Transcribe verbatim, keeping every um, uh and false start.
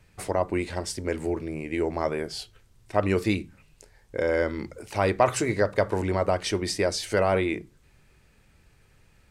φορά που είχαν στη Μελβούρνη οι δύο ομάδες θα μειωθεί. Ε, θα υπάρξουν και κάποια προβλήματα αξιοπιστίας της Ferrari